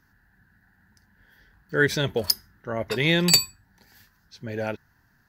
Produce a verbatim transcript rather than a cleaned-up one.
Very simple. Drop it in. It's made out of